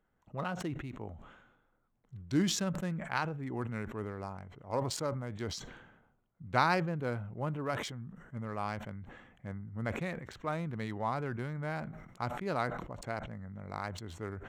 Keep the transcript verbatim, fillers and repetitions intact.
When I see people do something out of the ordinary for their lives, all of a sudden they just dive into one direction in their life, and, and when they can't explain to me why they're doing that, I feel like what's happening in their lives is they're